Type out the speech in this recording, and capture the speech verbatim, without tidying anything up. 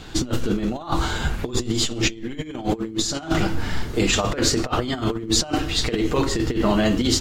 de mémoire, aux éditions J'ai lu, en volume simple, et je rappelle, c'est pas rien un volume simple, puisqu'à l'époque c'était dans l'indice